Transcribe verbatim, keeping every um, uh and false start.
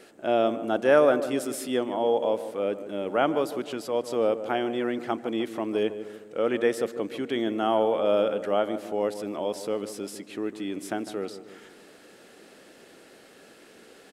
um, Nadell, and he's the C M O of uh, uh, Rambus, which is also a pioneering company from the early days of computing and now uh, a driving force in all services, security, and sensors.